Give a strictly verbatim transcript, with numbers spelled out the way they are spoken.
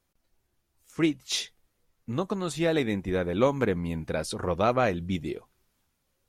Fritzsche no conocía la identidad del hombre mientras rodaba el vídeo.